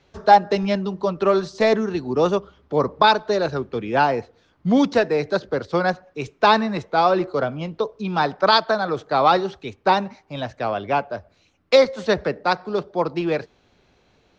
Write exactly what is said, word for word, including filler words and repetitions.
están teniendo un control serio y riguroso por parte de las autoridades. Muchas de estas personas están en estado de licoramiento y maltratan a los caballos que están en las cabalgatas. Estos espectáculos por diversión